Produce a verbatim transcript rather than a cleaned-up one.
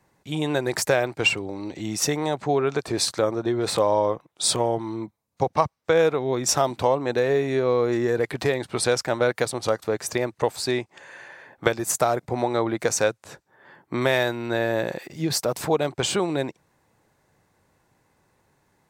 in en extern person i Singapore eller Tyskland eller U S A som på papper och i samtal med dig och i rekryteringsprocess kan verka som sagt vara extremt proffsig, väldigt stark på många olika sätt. Men just att få den personen